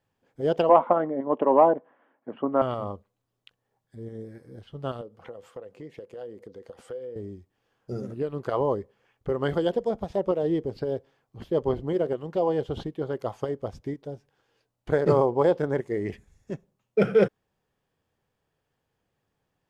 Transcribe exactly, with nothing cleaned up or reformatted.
Ella trabaja en, en otro bar, es una, eh, es una fra- franquicia que hay que- de café y bueno, Mm. yo nunca voy. Pero me dijo, ya te puedes pasar por allí. Y pensé, hostia, pues mira, que nunca voy a esos sitios de café y pastitas, pero voy a tener que ir.